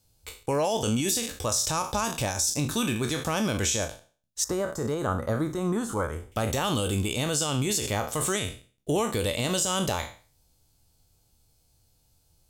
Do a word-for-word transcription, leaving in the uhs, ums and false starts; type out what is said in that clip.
For all the music plus top podcasts included with your Prime membership. Stay up to date on everything newsworthy by downloading the Amazon Music app for free or go to amazon dot com.